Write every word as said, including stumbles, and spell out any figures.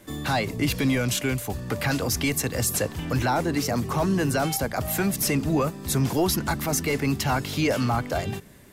Hi, ich bin Jörn Schlönvogt, bekannt aus G Z S Z und lade dich am kommenden Samstag ab fünfzehn Uhr zum großen Aquascaping-Tag hier im Markt ein.